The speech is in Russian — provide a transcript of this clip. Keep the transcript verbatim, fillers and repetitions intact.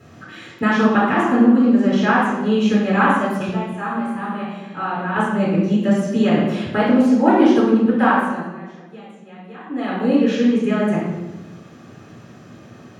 нашего подкаста мы будем возвращаться к ней еще не раз и обсуждать самые-самые а, разные какие-то сферы. Поэтому сегодня, чтобы не пытаться объять необъятное, мы решили сделать